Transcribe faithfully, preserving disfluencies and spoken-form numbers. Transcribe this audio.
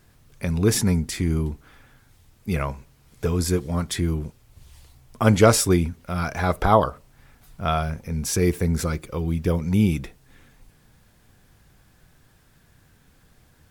and listening to, you know, those that want to unjustly uh, have power uh, and say things like, oh, we don't need